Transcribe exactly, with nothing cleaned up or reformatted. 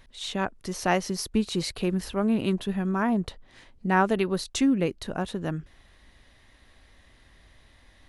Sharp, decisive speeches came thronging into her mind, now that it was too late to utter them.